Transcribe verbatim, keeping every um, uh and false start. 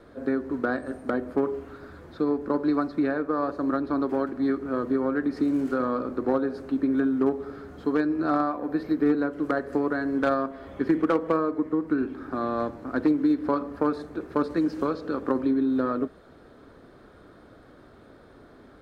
Dev to bat, bat fourth. So probably once we have uh, some runs on the board, we uh, we've already seen the the ball is keeping a little low. So when uh, obviously they'll have to bat four, and uh, if we put up a good total, uh, I think we first first things first. Uh, probably will uh, look.